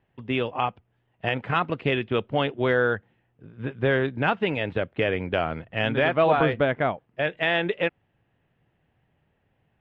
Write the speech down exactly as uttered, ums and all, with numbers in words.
deal up and complicate it to a point where th there nothing ends up getting done, and, and the that's developers why, back out. And and. and